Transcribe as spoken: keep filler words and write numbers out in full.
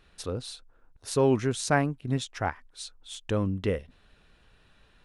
The soldier sank in his tracks, stone dead.